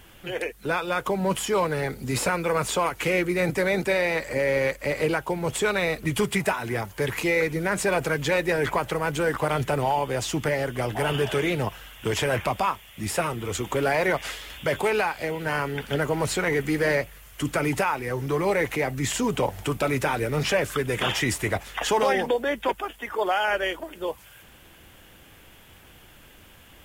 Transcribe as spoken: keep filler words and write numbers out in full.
La, la commozione di Sandro Mazzola, che evidentemente è, è, è la commozione di tutta Italia, perché dinanzi alla tragedia del quattro maggio del quarantanove a Superga, al Grande Torino, dove c'era il papà di Sandro su quell'aereo, beh, quella è una, è una commozione che vive tutta l'Italia, è un dolore che ha vissuto tutta l'Italia, non c'è fede calcistica. Solo il momento particolare quando